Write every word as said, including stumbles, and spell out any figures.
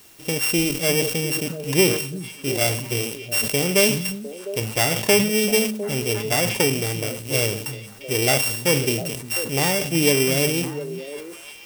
You can see everything you can do. You have the band-aid, the barcode reader, and the barcode number, or the last four digits. Now we are ready